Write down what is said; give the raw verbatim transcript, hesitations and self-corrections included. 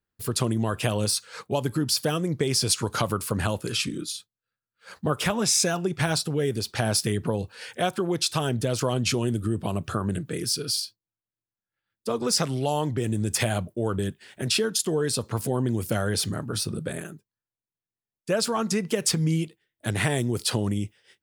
for Tony Markellis, while the group's founding bassist recovered from health issues. Markellis sadly passed away this past April, after which time Desron joined the group on a permanent basis. Douglas had long been in the Tab orbit and shared stories of performing with various members of the band. Desron did get to meet and hang with Tony,